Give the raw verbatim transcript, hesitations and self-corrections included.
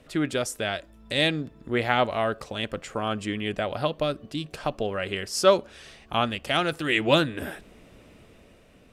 to adjust that. And we have our Clampatron Junior that will help us decouple right here. So on the count of three, one,